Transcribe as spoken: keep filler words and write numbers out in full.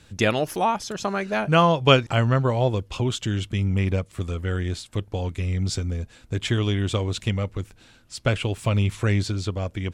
dental floss or something like that? No, but I remember all the posters being made up for the various football games, and the, the cheerleaders always came up with special funny phrases about the